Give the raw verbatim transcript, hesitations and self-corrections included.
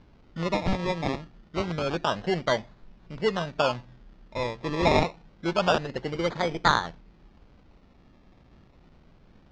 ไม่ต้องอ้างเรื่องนี้เรื่องเมอหรือเปล่าขึ้นตรงมึงพูดมาตรงเออกูรู้แล้วรู้ประมาณนึงแต่จะไม่รู้ว่าใช่หรือเปล่า